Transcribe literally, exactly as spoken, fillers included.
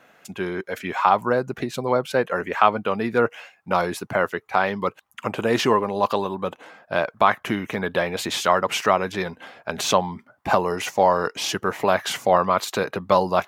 do if you have read the piece on the website, or if you haven't done either, now is the perfect time. But on today's show, we're going to look a little bit uh, back to kind of dynasty startup strategy and and some pillars for Superflex formats to, to build that